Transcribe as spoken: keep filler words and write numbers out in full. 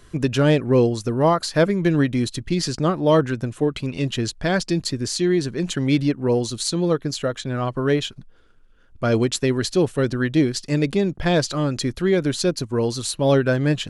The giant rolls, the rocks having been reduced to pieces not larger than fourteen inches, passed into the series of intermediate rolls of similar construction and operation, by which they were still further reduced, and again passed on to three other sets of rolls of smaller dimensions.